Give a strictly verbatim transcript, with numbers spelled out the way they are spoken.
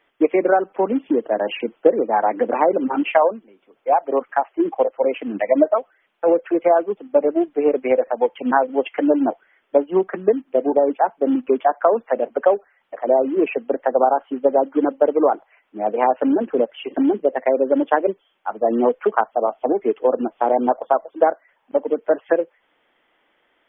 የፌደራል ፖሊስ የጸረ ሽብር የጋራ ግብረ ኃይል ማምሻውን ለኢትዮጵያ ብሮድካስቲንግ ኮርፖሬሽን እንደገለጸው ሰዎቹ የተያዙት በደቡብ ብሔር ብሔረሰቦችና ሕዝቦች ክልል ነው። በዚሁ ክልል ደቡባዊ ጫፍ በሚገኝ ጫካ ውስጥ ተደብቀው ለተለያዩ የሽብር ተግባራት ሲዘጋጁ ነበር ብሏል። ሚያዝያ ሀያ ስምንት ሁለት ሺህ ስምንት በተካሄደ ዘመቻ ግን አብዛኛዎቹ ካሰባሰቡት የጦር መሳሪያና ቁሳቁስ ጋር በቁጥጥር ስር